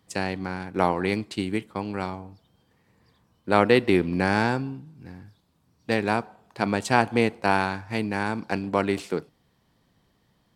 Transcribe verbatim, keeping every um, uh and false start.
ใจมาหล่อเลี้ยงชีวิตของเราเราได้ดื่มน้ำนะได้รับธรรมชาติเมตตาให้น้ำอันบริสุทธิ์